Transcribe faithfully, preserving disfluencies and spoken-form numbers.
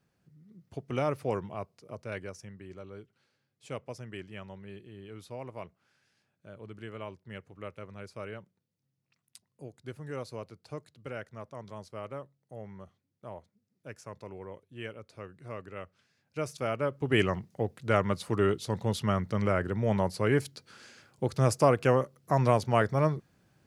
populär form att, att äga sin bil eller köpa sin bil genom i, i U S A i alla fall. Eh, och det blir väl allt mer populärt även här i Sverige. Och det fungerar så att ett högt beräknat andrahandsvärde om ja, x antal år då, ger ett hög, högre restvärde på bilen. Och därmed får du som konsument en lägre månadsavgift. Och den här starka andrahandsmarknaden